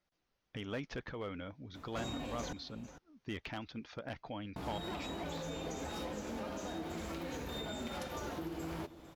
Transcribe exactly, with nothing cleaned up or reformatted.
A later co-owner was Glenn Rasmussen, the accountant for Equine Partnerships.